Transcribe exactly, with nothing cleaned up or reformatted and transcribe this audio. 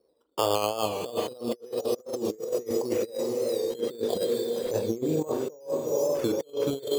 A